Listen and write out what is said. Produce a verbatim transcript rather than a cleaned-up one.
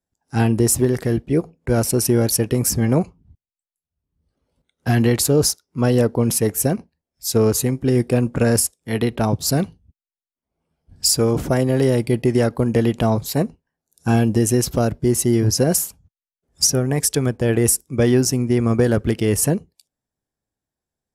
and this will help you to access your settings menu, and it shows my account section. So simply you can press edit option. So finally I get to the account delete option, and this is for P C users. So next method is by using the mobile application.